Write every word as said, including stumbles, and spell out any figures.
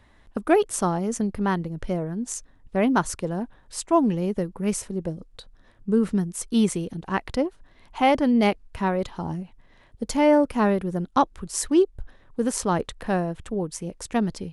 Of great size and commanding appearance, very muscular, strongly though gracefully built, movements easy and active, head and neck carried high, the tail carried with an upward sweep, with a slight curve towards the extremity.